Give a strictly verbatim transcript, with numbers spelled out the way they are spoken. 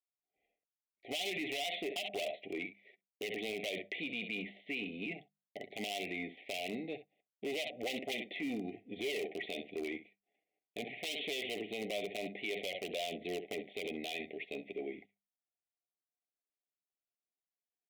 Commodities are actually up last week, represented by P D B C, our commodities fund. It was up one point two zero percent for the week. And preferred shares represented by the fund P F F are down zero point seven nine percent for the week.